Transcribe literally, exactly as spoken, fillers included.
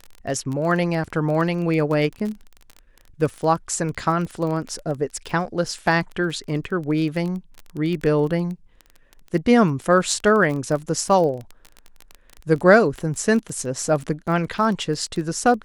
as morning after morning we awaken, the flux and confluence of its countless factors interweaving, rebuilding, the dim first stirrings of the soul, the growth and synthesis of the unconscious to the subconscious,